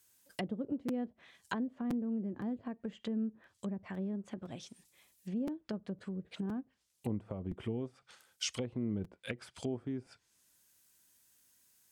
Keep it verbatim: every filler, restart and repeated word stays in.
erdrückend wird, Anfeindungen den Alltag bestimmen oder Karrieren zerbrechen. Wir, Doktor Tut Knag und Fabi Kloß, sprechen mit Ex-Profis